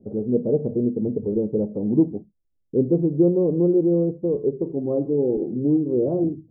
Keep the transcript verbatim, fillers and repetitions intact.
la relación de pareja, técnicamente podrían ser hasta un grupo. Entonces yo no, no le veo esto, esto como algo muy real.